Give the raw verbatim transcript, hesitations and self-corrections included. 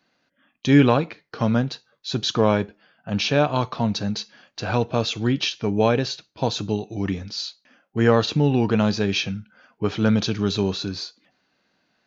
Do like, comment, subscribe, and share our content to help us reach the widest possible audience. We are a small organization with limited resources.